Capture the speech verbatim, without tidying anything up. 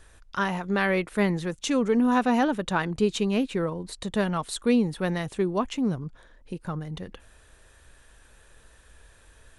I have married friends with children who have a hell of a time teaching eight-year-olds to turn off screens when they're through watching them, he commented.